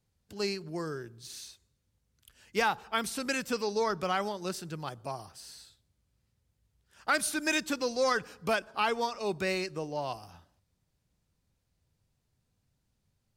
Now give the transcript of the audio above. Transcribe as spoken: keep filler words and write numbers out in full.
words. Yeah, I'm submitted to the Lord, but I won't listen to my boss. I'm submitted to the Lord, but I won't obey the law.